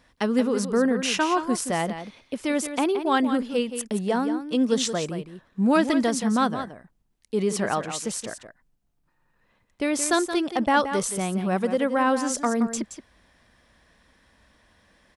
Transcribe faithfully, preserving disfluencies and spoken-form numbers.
I believe it was Bernard Shaw who said, if there is anyone who hates a young English lady more than does her mother, it is her elder sister. There is something about this saying, however, that arouses our antipathy.